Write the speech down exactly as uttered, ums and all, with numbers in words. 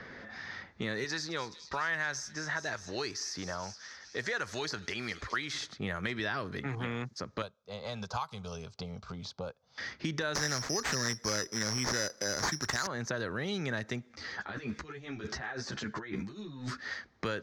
You know, it's just, you know, Bryan has doesn't have that voice, you know. If he had a voice of Damian Priest, you know, maybe that would be, mm-hmm. you know, so, but, and the talking ability of Damian Priest, but he doesn't, unfortunately, but, you know, he's a, a super talent inside the ring, and I think, I think putting him with Taz is such a great move, but